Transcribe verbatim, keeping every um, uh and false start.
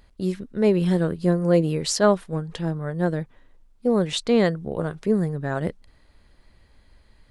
You've maybe had a young lady yourself one time or another. You'll understand what I'm feeling about it.